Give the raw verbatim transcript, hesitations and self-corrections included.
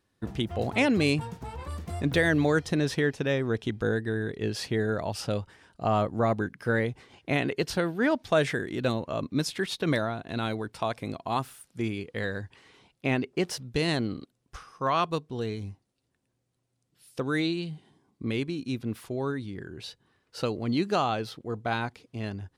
people and me. And Darren Morton is here today. Ricky Berger is here. Also, uh, Robert Gray. And it's a real pleasure. You know, uh, Mister Stamera and I were talking off the air, and it's been probably three, maybe even four years. So when you guys were back in